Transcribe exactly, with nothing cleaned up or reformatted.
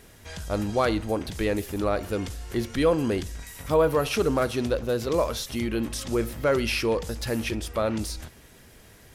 and why you'd want to be anything like them is beyond me. However, I should imagine that there's a lot of students with very short attention spans